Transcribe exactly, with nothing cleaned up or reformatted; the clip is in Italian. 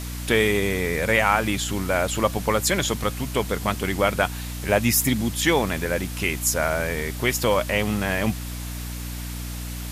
reali sul, sulla popolazione, soprattutto per quanto riguarda la distribuzione della ricchezza. Eh, questo è un, è un